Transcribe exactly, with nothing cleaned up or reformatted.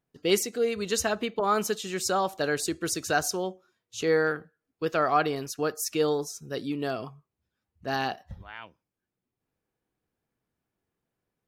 basically we just have people on such as yourself that are super successful, share with our audience what skills that you know that wow